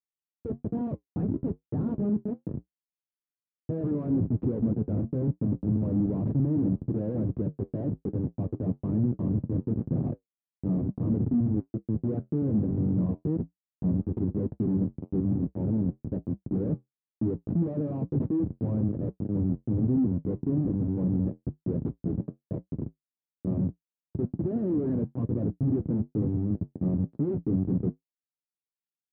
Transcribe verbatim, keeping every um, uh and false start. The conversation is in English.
Hey everyone, this is Joe Montedasco from N Y U Wasserman, and today on Get the Fed, we're going to talk about finding on-campus jobs. Um, I'm a senior assistant director in the main office, um, which is located in the New Home in the second floor. We have two other offices, one at in Camden in Brooklyn, and then one next to Texas. Um, so today we're going to talk about a few different things, um, three things in particular.